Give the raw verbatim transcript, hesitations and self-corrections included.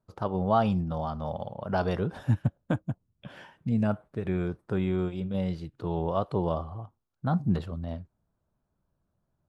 多分ワインのあの、ラベルになってるというイメージと、あとは、なんて言うんでしょうね。